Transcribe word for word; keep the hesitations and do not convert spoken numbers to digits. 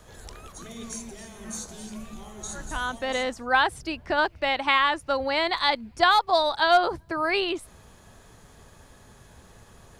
For comp, it is Rusty Cook that has the win, a double oh three.